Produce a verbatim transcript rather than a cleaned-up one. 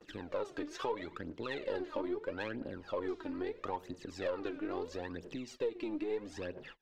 different aspects, how you can play and how you can earn and how you can make profits as the underground, the N F T staking games that